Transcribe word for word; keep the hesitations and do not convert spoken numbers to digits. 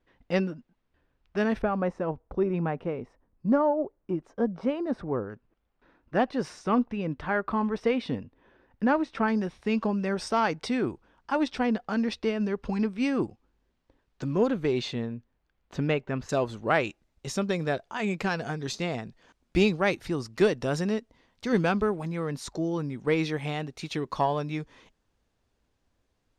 And then I found myself pleading my case. No, it's a Janus word. That just sunk the entire conversation. And I was trying to think on their side too. I was trying to understand their point of view. The motivation to make themselves right is something that I can kind of understand. Being right feels good, doesn't it? Do you remember when you were in school and you raised your hand, the teacher would call on you?